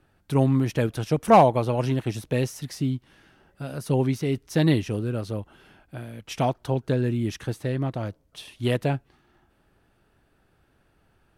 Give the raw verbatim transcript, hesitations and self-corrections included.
Darum stellt sich schon die Frage, also wahrscheinlich war es besser gewesen, äh, so wie es jetzt ist. Oder? Also, äh, die Stadthotellerie ist kein Thema, da hat jeder